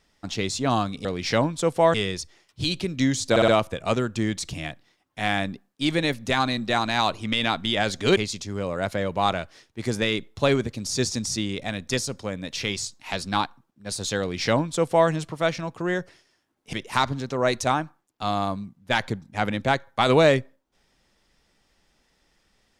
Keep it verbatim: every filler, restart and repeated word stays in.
Chase Young really shown so far is he can do stuff that other dudes can't. And even if down in, down out, he may not be as good as Casey Tuhill or F A Obata because they play with a consistency and a discipline that Chase has not necessarily shown so far in his professional career. If it happens at the right time, um, that could have an impact. By the way,